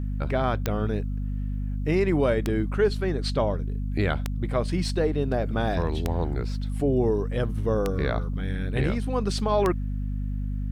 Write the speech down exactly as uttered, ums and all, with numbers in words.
God darn it. Anyway, dude, Chris Phoenix started it. Yeah. Because he stayed in that match. For longest. Forever, yeah. man. And yeah. he's one of the smaller